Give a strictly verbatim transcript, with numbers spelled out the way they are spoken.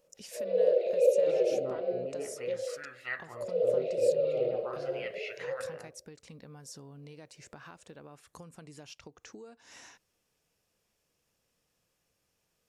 Ich finde es sehr, sehr spannend, dass ich aufgrund von diesem äh, ja, Krankheitsbild klingt immer so negativ behaftet, aber aufgrund von dieser Struktur